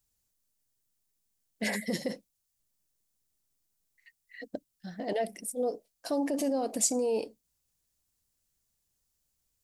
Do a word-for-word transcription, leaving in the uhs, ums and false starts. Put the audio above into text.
あなんかその感覚が私に